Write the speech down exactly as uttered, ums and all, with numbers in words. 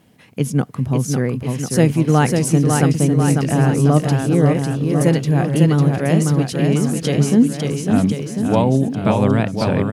It's not compulsory. It's not compulsory. So if you'd like so to send us like something, we'd uh, love to hear it. Send it to our email address, which is Jason. Um, Woe Ballarat.